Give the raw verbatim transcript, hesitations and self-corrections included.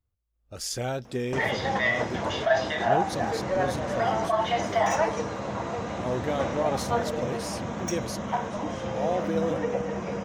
A sad day for the notes on the supposed crimes. Our God brought us to this place and gave us a all veiling